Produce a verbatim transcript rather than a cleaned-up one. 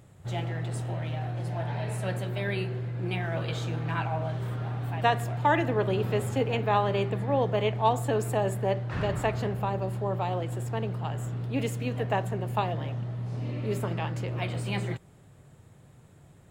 Gender dysphoria is what it is. So it's a very narrow issue, not all of uh, That's part of the relief is to invalidate the rule, but it also says that, that Section five oh four violates the spending clause. You dispute that that's in the filing you signed on to. I just answered